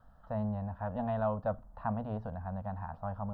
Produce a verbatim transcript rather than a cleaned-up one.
ใจเย็นนะครับยังไงเราจะทำให้ดีที่สุดนะครับในการหาสร้อยข้อมือ